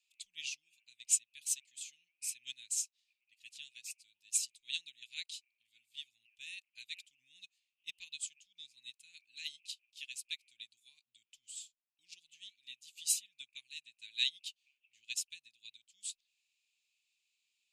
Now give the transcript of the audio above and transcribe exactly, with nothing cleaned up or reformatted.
tous les jours avec ces persécutions, ces menaces. Les chrétiens restent des citoyens de l'Irak, ils veulent vivre en paix avec tout le monde et par-dessus tout dans un État laïque qui respecte les droits de tous. Aujourd'hui, il est difficile de parler d'État laïque, du respect des droits de tous,